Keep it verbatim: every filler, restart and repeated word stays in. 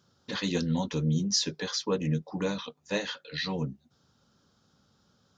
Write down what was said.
Le rayonnement domine se perçoit d'une couleur vert-jaune.